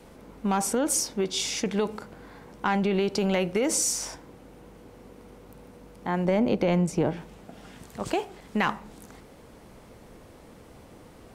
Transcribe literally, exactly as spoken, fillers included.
muscles which should look undulating like this, and then it ends here. Okay, now